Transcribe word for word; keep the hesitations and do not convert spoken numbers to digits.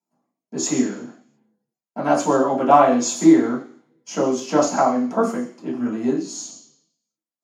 is here. And that's where Obadiah's fear shows just how imperfect it really is.